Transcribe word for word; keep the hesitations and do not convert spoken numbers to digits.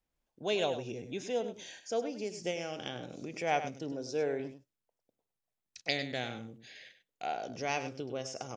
Wait over here. You feel me? So we gets down. Um, we're driving through Missouri, and um, uh, driving through West uh,